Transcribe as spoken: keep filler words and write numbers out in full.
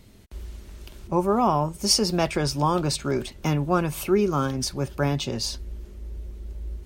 Overall, this is Metra's longest route and one of three lines with branches.